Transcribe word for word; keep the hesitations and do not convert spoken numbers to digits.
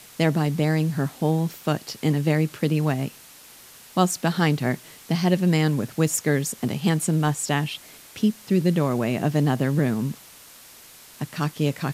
thereby baring her whole foot in a very pretty way, whilst behind her the head of a man with whiskers and a handsome mustache peeped through the doorway of another room. Akakia